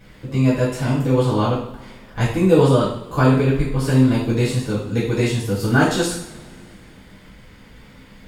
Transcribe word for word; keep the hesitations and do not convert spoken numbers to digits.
I think at that time there was a lot of, I think there was a quite a bit of people selling liquidation stuff, liquidation stuff. So not just